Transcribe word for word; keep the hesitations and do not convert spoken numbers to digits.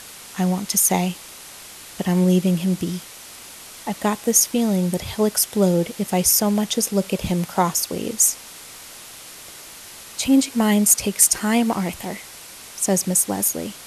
I want to say, but I'm leaving him be. I've got this feeling that he'll explode if I so much as look at him crossways. Changing minds takes time, Arthur, says Miss Leslie.